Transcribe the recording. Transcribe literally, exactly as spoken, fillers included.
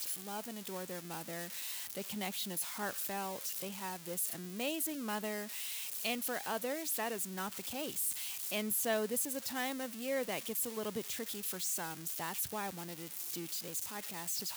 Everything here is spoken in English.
love and adore their mother. The connection is heartfelt. They have this amazing mother. And for others, that is not the case. And so this is a time of year that gets a little bit tricky for some. That's why I wanted to do today's podcast, to